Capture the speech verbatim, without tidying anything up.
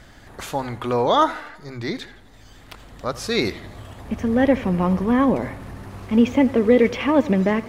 Von Glower, indeed. Let's see. It's a letter from von Glower, and he sent the Ritter talisman back